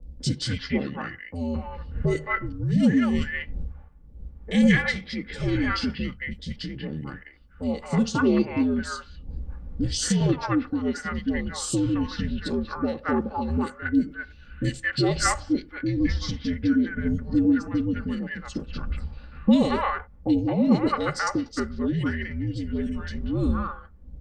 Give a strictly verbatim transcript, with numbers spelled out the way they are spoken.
to teach me. But really, any teacher can teach me. First of all, there's there's so much work that has to be done, so many students are not far behind it. If just the English teacher did it, there was there would be no infrastructure. But a lot of the aspects of writing and using writing to learn